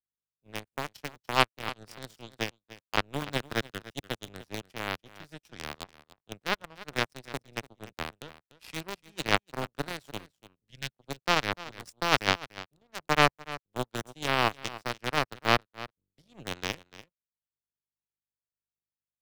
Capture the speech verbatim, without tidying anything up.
Ne facem treaba în sensul de a nu ne pregăti pe Dumnezeu ceea ce zeciuia. Întreaga noastră viață este binecuvântată și rodirea, progresul, binecuvântarea, bunăstarea, nu neapărat bogăția exagerată, dar binele